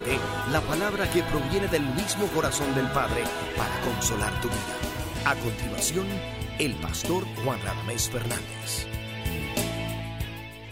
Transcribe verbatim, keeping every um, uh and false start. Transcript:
La palabra que proviene del mismo corazón del Padre para consolar tu vida. A continuación, el pastor Juan Radamés Fernández.